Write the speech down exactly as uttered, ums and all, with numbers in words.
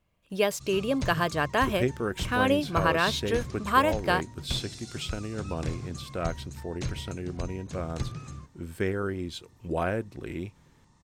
या स्टेडियम कहा जाता है, ठाणे, महाराष्ट्र, भारत का sixty percent of your money in stocks and forty percent of your money in bonds varies widely